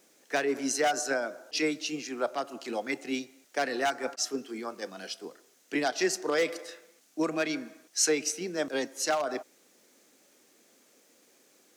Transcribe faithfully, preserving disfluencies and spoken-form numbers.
care vizează cei cinci virgulă patru kilometri care leagă Sfântul Ion de Mănăștur. Prin acest proiect urmărim să extindem rețeaua de